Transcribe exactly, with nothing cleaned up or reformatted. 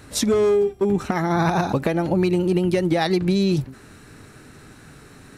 Let's go. Huwag ka nang umiling-iling dyan, Jollibee.